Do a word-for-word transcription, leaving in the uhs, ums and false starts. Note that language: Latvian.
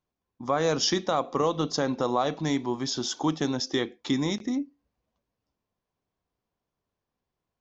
Vai ar šitā producenta laipnību visas kuķenes tiek kinītī?